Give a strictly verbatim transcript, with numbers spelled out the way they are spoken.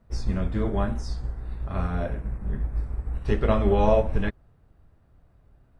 You know, do it once, uh, tape it on the wall. The next